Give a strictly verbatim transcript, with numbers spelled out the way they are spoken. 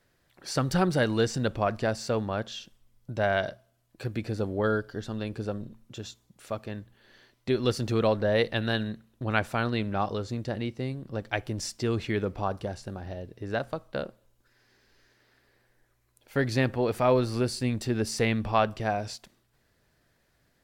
sometimes I listen to podcasts so much that could because of work or something, because I'm just fucking do listen to it all day. And then when I finally am not listening to anything, like I can still hear the podcast in my head. Is that fucked up? For example, if I was listening to the same podcast